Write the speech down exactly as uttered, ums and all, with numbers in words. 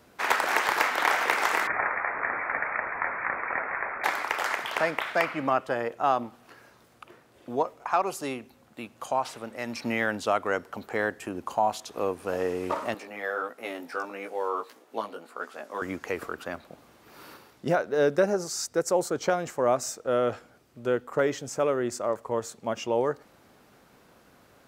Thank, thank you, Mate. Um, what, how does the, the cost of an engineer in Zagreb compare to the cost of an engineer in Germany or London, for example, or U K, for example? Yeah, uh, that has, that's also a challenge for us. Uh, the Croatian salaries are, of course, much lower.